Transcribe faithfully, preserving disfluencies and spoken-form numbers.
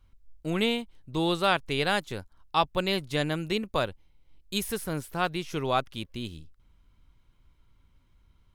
उ'नें दो ज्हार तेरां च अपने जनमदिन पर इस संस्था दी शुरुआत कीती ही।